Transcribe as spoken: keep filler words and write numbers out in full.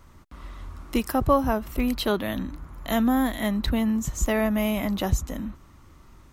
The couple have three children, Emma and twins Sarah May and Justin.